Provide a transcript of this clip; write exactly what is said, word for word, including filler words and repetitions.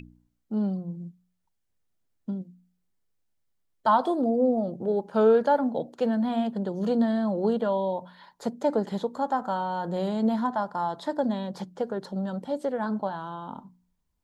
음, 음. 나도 뭐, 뭐, 별다른 거 없기는 해. 근데 우리는 오히려 재택을 계속 하다가, 내내 하다가, 최근에 재택을 전면 폐지를 한 거야.